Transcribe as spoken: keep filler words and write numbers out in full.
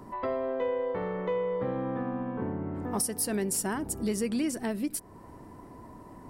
En cette semaine sainte, les églises invitent